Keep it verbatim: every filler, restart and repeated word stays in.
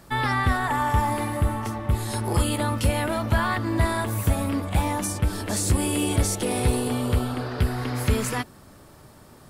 We don't care about nothing else. A sweet escape feels like